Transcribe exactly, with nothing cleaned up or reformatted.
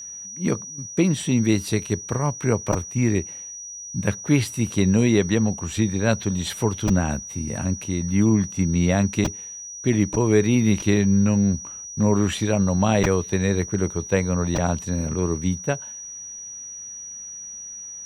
Io penso invece che proprio a partire da questi che noi abbiamo considerato gli sfortunati, anche gli ultimi, anche quelli poverini che non, non riusciranno mai a ottenere quello che ottengono gli altri nella loro vita,